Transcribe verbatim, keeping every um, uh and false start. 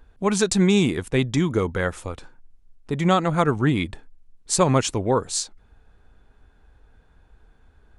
What is it to me if they do go barefoot? They do not know how to read. So much the worse.